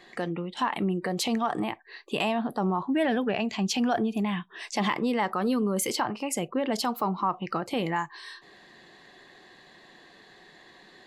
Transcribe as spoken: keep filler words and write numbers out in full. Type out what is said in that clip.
cần đối thoại, mình cần tranh luận ấy ạ. Thì em tò mò không biết là lúc đấy anh Thành tranh luận như thế nào. Chẳng hạn như là có nhiều người sẽ chọn cái cách giải quyết là trong phòng họp thì có thể là